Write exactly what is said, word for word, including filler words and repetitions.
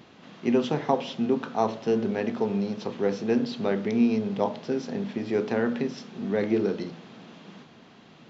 it also helps look after the medical needs of residents by bringing in doctors and physiotherapists regularly